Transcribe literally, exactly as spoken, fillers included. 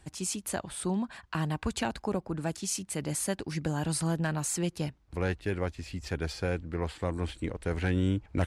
dva tisíce osm a na počátku roku dva tisíce deset už byla rozhledna na světě. V létě dva tisíce deset bylo slavnostní otevření, na